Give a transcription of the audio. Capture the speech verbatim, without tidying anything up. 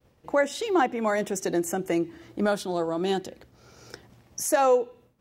where she might be more interested in something emotional or romantic. So